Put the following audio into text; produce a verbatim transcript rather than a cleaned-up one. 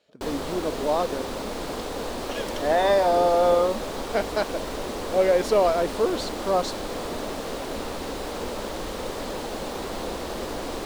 To be a vlogger. Hey-o. Okay, so I first crossed